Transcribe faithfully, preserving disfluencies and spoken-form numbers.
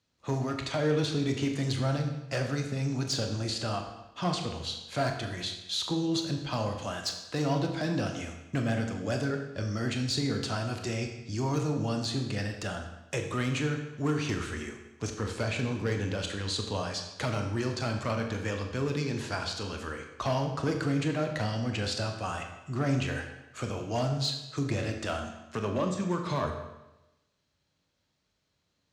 who work tirelessly to keep things running, everything would suddenly stop. Hospitals, factories, schools, and power plants, they all depend on you. No matter the weather, emergency, or time of day, you're the ones who get it done. At Grainger, we're here for you. With professional-grade industrial supplies, count on real-time product availability and fast delivery. Call, click Grainger dot com, or just stop by. Grainger, for the ones who get it done. For the ones who work hard.